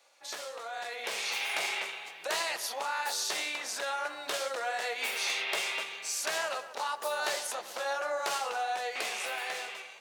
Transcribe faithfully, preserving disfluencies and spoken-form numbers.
That's why she's underage. Said a papa, it's a federal.